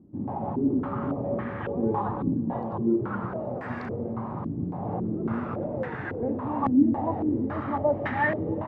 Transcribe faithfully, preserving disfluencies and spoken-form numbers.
Wenn du mal hier drauf bist, ist noch was frei.